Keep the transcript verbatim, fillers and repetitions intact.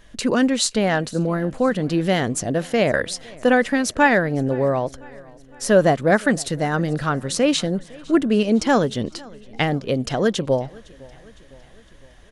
to understand the more important events and affairs that are transpiring in the world, so that reference to them in conversation would be intelligent and intelligible.